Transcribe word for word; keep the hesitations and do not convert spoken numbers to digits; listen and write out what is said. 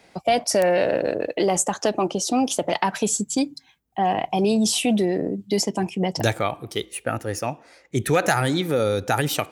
En fait, euh, la start-up en question, qui s'appelle Apricity, euh, elle est issue de, de cet incubateur. D'accord, ok, super intéressant. Et toi, tu arrives euh, sur